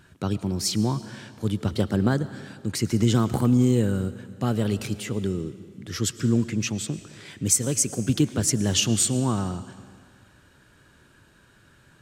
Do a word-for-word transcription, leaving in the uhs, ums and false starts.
Paris pendant six mois, produite par Pierre Palmade. Donc c'était déjà un premier euh, pas vers l'écriture de, de choses plus longues qu'une chanson. Mais c'est vrai que c'est compliqué de passer de la chanson à,